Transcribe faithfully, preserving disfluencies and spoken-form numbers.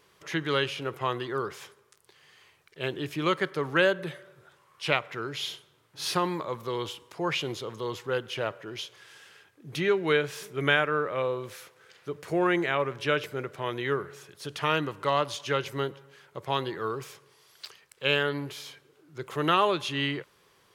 tribulation upon the earth. And if you look at the red chapters, some of those portions of those red chapters deal with the matter of the pouring out of judgment upon the earth. It's a time of God's judgment upon the earth. And the chronology